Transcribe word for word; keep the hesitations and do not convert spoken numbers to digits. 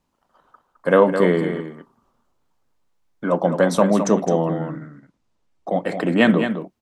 Creo que lo compenso mucho con, con escribiendo.